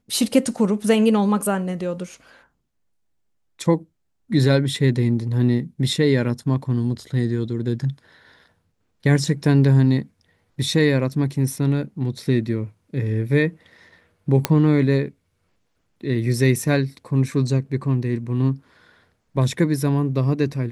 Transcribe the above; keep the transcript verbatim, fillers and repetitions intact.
şirketi kurup zengin olmak zannediyordur. Çok güzel bir şeye değindin. Hani bir şey yaratmak onu mutlu ediyordur dedin. Gerçekten de hani bir şey yaratmak insanı mutlu ediyor. Ee, ve bu konu öyle e, yüzeysel konuşulacak bir konu değil. Bunu başka bir zaman daha detaylı